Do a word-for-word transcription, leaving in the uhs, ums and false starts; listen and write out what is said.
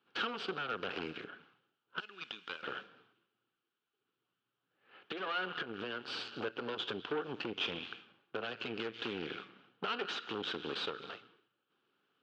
Tell us about our behavior. How do we do better? You know, I'm convinced that the most important teaching that I can give to you, not exclusively certainly,